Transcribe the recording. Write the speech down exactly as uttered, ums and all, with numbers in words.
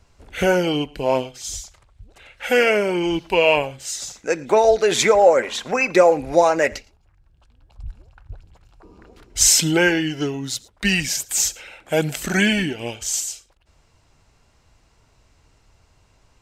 Help us. Help us. The gold is yours. We don't want it. Slay those beasts and free us.